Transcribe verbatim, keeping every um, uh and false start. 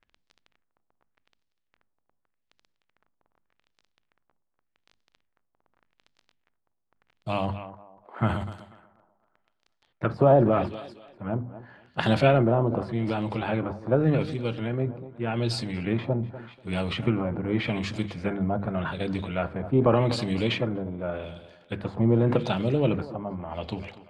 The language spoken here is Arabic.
اه. طب سؤال بقى. تمام. احنا فعلا بنعمل تصميم، بنعمل كل حاجه، بس لازم يبقى في برنامج يعمل سيميوليشن ويشوف الفايبريشن ويشوف اتزان المكنه والحاجات دي كلها. ففي برامج سيميوليشن للتصميم اللي انت بتعمله، ولا بتصمم على طول؟